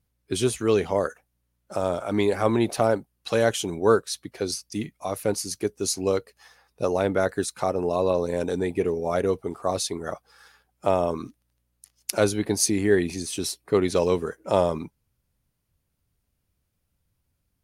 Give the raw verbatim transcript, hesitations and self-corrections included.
is just really hard. Uh, I mean, how many times play action works because the offenses get this look that linebackers caught in la la land and they get a wide open crossing route. Um, as we can see here, he's just Cody's all over it. Um,